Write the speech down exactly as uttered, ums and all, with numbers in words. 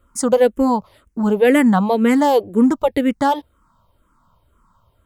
சுடறப்போ ஒருவேளை நம்ம மேல குண்டு பட்டு விட்டால்?